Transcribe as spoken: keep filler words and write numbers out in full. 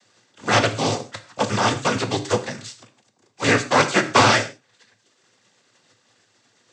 Rabbit Hole of Non-Fungible Tokens. We are sponsored by